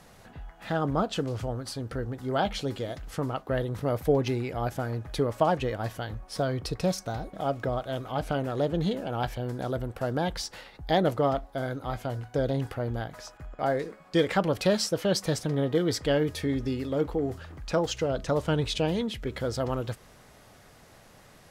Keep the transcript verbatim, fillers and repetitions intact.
how much of a performance improvement you actually get from upgrading from a four G iPhone to a five G iPhone. So to test that, I've got an iPhone eleven here, an iPhone eleven Pro Max, and I've got an iPhone thirteen Pro Max. I did a couple of tests. The first test I'm going to do is go to the local Telstra telephone exchange because I wanted to